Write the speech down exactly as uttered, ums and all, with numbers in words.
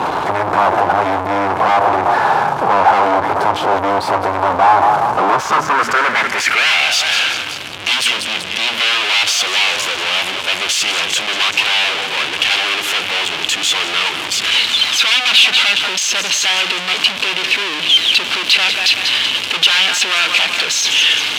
an impact on how you view property or how you potentially view something in the back. And let's not understand about this grass. These would be the very last salons that we'll ever, ever see on Tumamocaw or in the Catalina foothills or the Tucson Mountains. Throwing National Park was set aside in nineteen thirty-three to protect the giant saguaro cactus.